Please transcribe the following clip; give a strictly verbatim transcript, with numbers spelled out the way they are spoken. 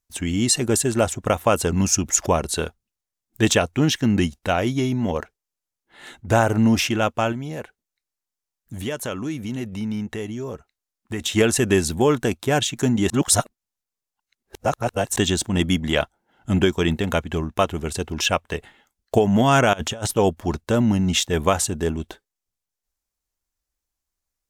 viețui se găsesc la suprafață, nu sub scoarță. Deci atunci când îi tai, ei mor. Dar nu și la palmier. Viața lui vine din interior. Deci el se dezvoltă chiar și când e luxa. Asta este ce spune Biblia în doi Corinteni, capitolul patru, versetul șapte. Comoara aceasta o purtăm în niște vase de lut.